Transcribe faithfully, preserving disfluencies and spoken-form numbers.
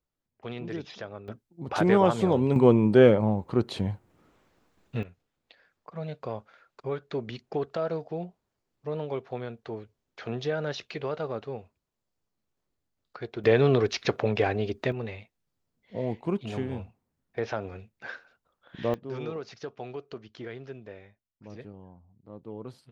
본인들이 근데 주장하는 뭐 바대로 증명할 수는 하면. 없는 건데, 어, 그렇지. 음. 그러니까 그걸 또 믿고 따르고 그러는 걸 보면 또 존재하나 싶기도 하다가도 그게 또 내 눈으로 직접 본 게 아니기 때문에 어, 그렇지. 이놈의 세상은 나도, 눈으로 직접 본 것도 믿기가 힘든데, 그지? 맞아. 나도 어렸을